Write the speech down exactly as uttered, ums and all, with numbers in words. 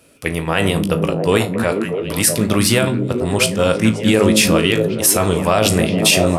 пониманием, добротой, как близким друзьям, потому что ты первый человек и самый важный, чему